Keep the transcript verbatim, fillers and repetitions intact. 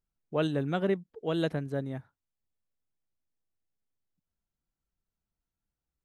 ولا المغرب ولا تنزانيا؟